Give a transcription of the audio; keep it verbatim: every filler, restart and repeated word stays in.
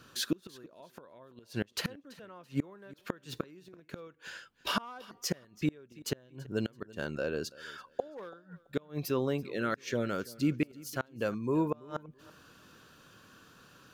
exclusively offer our listeners ten percent off your next purchase by using the code P O D ten, P O D ten, the number ten, that is, or going to the link in our show notes. D B, it's time to move on.